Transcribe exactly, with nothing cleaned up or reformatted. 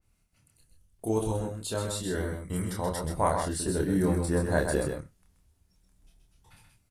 郭通，江西人，明朝成化时期的御用监太监。